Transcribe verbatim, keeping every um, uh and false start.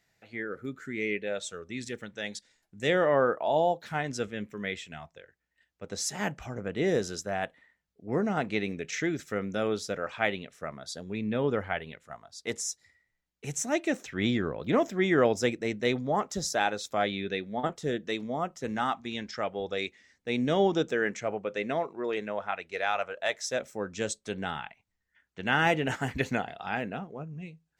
here, or who created us, or these different things. There are all kinds of information out there. But the sad part of it is, is that we're not getting the truth from those that are hiding it from us, and we know they're hiding it from us. It's it's like a three-year-old. You know, three-year-olds, they they they want to satisfy you. They want to they want to not be in trouble. They they know that they're in trouble, but they don't really know how to get out of it, except for just deny. Deny, deny, deny. I know, it wasn't me.